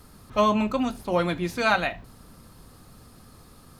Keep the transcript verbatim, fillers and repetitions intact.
เออมึงก็สวยเหมือนผีเสื้อแหละ